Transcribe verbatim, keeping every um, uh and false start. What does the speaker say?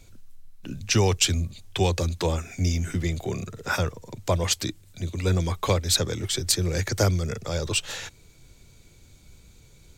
Georgen tuotantoa niin hyvin, kun hän panosti niin kuin Lennon McCartneyn sävellyksiin. Siinä oli ehkä tämmöinen ajatus.